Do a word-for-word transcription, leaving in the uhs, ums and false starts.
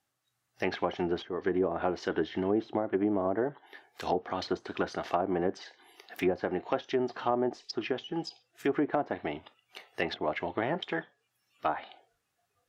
Thanks for watching this short video on how to set up the Genoa Smart Baby Monitor. The whole process took less than five minutes. If you guys have any questions, comments, suggestions, feel free to contact me. Thanks for watching Walker Hamster. Bye.